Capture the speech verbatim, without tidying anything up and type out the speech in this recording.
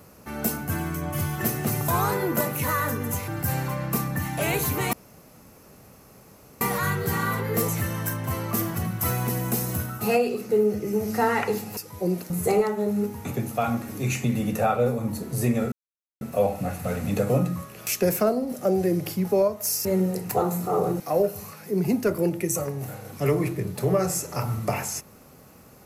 Unbekannt, ich will an Land. Hey, ich bin Luca ich und Sängerin. Ich bin Frank, ich spiele die Gitarre und singe auch manchmal im Hintergrund. Stefan an den Keyboards. Ich bin Frontfrau und auch im Hintergrundgesang. Hallo, ich bin Thomas am Bass.